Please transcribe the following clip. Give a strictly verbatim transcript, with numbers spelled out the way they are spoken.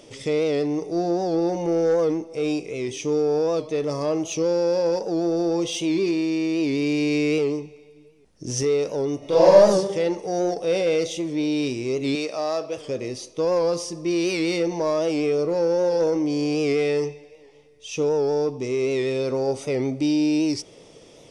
Gen umon ei eshot el hansho ushi ze ontos gen u eshviri ab Christos bi mayromi sho berofem bis